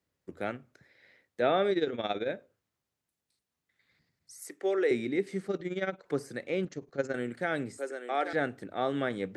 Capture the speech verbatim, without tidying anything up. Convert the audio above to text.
Furkan. Devam ediyorum abi. Sporla ilgili FIFA Dünya Kupası'nı en çok kazanan ülke hangisi? Kazanan ülke... Arjantin, Almanya,